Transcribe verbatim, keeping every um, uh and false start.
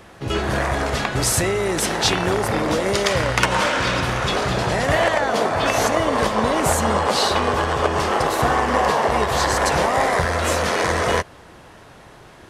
who says she knows me well, and I'll send a message to find out if she's taught.